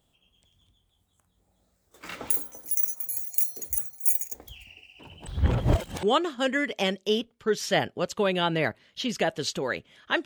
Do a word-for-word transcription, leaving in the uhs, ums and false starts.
one hundred eight percent. What's going on there? She's got the story. I'm